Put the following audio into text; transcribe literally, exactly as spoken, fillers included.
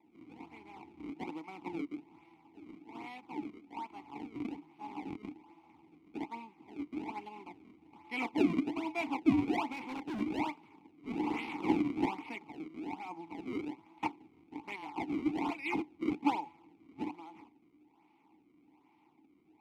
Por demás, que los un beso, un beso, seco, venga,